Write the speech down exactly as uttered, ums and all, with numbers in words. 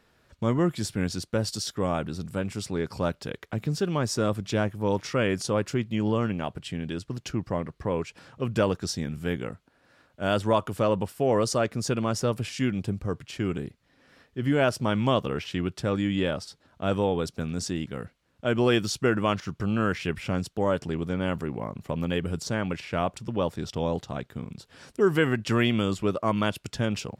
My work experience is best described as adventurously eclectic. I consider myself a jack of all trades, so I treat new learning opportunities with a two-pronged approach of delicacy and vigor. As Rockefeller before us, I consider myself a student in perpetuity. If you ask my mother, she would tell you yes, I've always been this eager. I believe the spirit of entrepreneurship shines brightly within everyone, from the neighborhood sandwich shop to the wealthiest oil tycoons. There are vivid dreamers with unmatched potential.